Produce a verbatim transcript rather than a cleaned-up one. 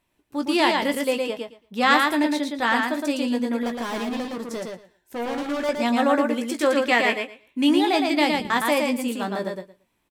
പുതിയ അഡ്രസ്സിലേക്ക് gas connection transfer ചെയ്യുന്നതിനുള്ള കാര്യങ്ങളെക്കുറിച്ച് ഫോണിലൂടെ ഞങ്ങളോട് വിളിച്ചു ചോദിക്കാതെ നിങ്ങൾ എന്തിനാ ഗ്യാസ് ഏജൻസിയിൽ വന്നത്?